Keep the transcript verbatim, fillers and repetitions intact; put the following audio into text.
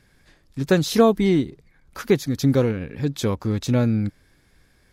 일단 실업이 크게 증가를 했죠. 그 지난